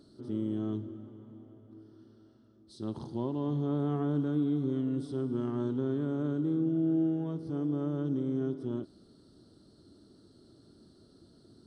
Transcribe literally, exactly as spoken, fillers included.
سخرها عليهم سبع ليال وثمانية